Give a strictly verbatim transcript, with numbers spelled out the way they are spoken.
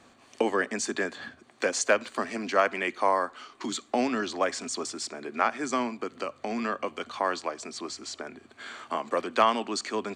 over an incident that stemmed from him driving a car whose owner's license was suspended. Not his own, but the owner of the car's license was suspended. Um, Brother Donald was killed in